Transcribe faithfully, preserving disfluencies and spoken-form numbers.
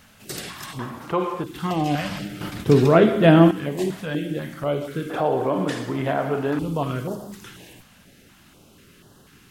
He took the time to write down everything that Christ had told them, and we have it in the Bible.